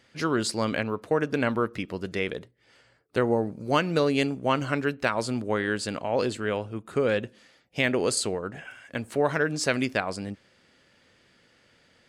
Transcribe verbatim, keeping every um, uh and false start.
Jerusalem and reported the number of people to David. There were one million one hundred thousand warriors in all Israel who could handle a sword, and four hundred seventy thousand in